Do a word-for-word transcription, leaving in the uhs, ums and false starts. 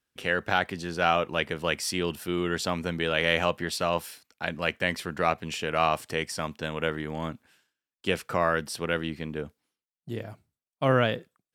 care packages out, like of like sealed food or something. Be like, hey, help yourself. I'd like, thanks for dropping shit off. Take something, whatever you want. Gift cards, whatever you can do. Yeah. All right.